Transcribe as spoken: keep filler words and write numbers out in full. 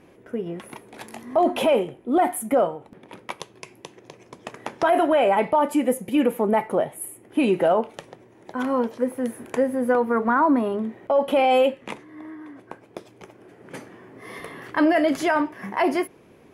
Please. Okay, let's go. By the way, I bought you this beautiful necklace. Here you go. Oh, this is this is overwhelming. Okay. I'm gonna jump. I just